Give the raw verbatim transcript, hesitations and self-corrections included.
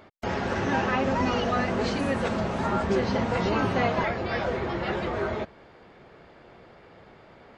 I don't know what. She was a politician, but she said